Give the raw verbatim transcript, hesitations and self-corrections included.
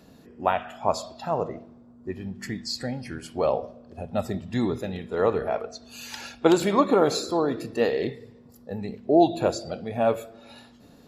lacked hospitality. They didn't treat strangers well. It had nothing to do with any of their other habits. But as we look at our story today, in the Old Testament, we have